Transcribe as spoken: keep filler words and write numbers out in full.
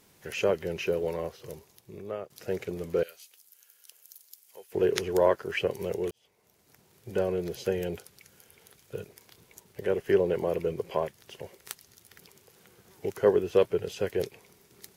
a shotgun shell went off, so I'm not thinking the best. Hopefully it was a rock or something that was down in the sand, but I got a feeling it might have been the pot. So we'll cover this up in a second